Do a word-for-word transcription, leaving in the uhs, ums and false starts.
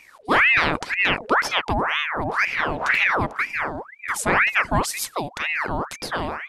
The horses will